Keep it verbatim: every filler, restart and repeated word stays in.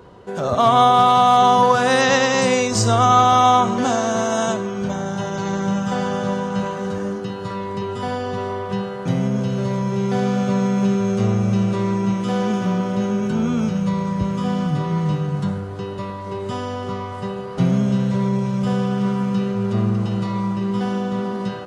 always on my mind. Mm-hmm.